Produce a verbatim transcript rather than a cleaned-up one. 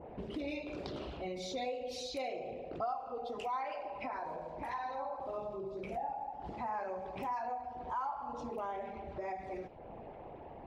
Kick and shake, shake. Up with your right, paddle, paddle. Up with your left, paddle, paddle. Out with your right, back and